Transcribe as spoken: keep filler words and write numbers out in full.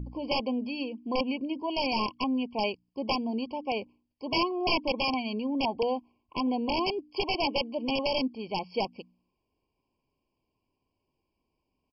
दुखु जादों दि मोब्लिबनि गलाया आंनिफ्राय गोदान न'नि थाखाय गोबां मुवाफोर बानायनायनि उनावबो आंनो मोनसेबो दाजाबदेरनाय वारेन्टि जासियाखै।